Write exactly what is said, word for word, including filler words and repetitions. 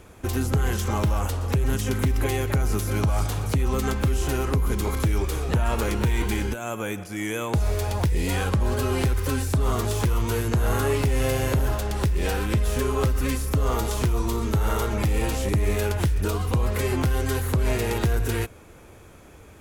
Ти знаєш, мала, ти наче квітка, яка зацвіла. Тіло напише рухи двох тіл. Давай, бейбі, давай діл. Я буду як той сон, що минає. Я відчував твій стон, що луна між гір. Допоки мене хвиля три.